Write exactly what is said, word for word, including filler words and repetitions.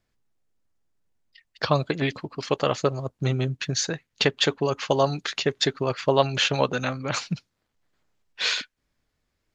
Kanka ilkokul fotoğraflarımı atmayı mümkünse. Kepçe kulak falan, kepçe kulak falanmışım o dönem ben.